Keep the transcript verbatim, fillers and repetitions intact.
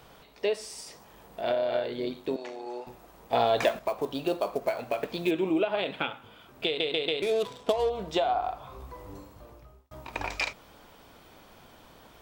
Test uh, iaitu uh, jap, empat puluh tiga, empat puluh empat, empat puluh tiga dululah kan. Ha. Okey, Ryutolja.